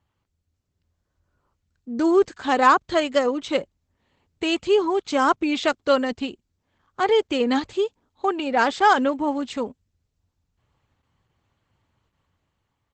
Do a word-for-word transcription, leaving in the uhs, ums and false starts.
દૂધ ખરાબ થઈ ગયું છે, તેથી હું ચા પી શકતો નથી અને તેનાથી હું નિરાશા અનુભવું છું.